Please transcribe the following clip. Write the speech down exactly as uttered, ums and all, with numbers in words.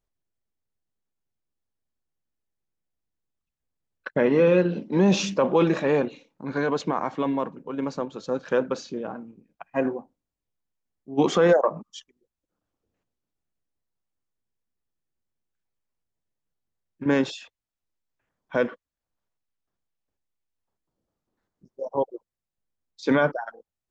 خيال ماشي. طب قول لي خيال، انا كده بسمع افلام مارفل، قول لي مثلا مسلسلات خيال بس يعني حلوه وقصيره مش كده. ماشي. حلو. هو سمعت عنه.